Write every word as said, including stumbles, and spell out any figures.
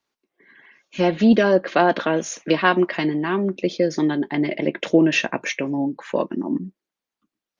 Herr Vidal-Quadras, wir haben keine namentliche, sondern eine elektronische Abstimmung vorgenommen.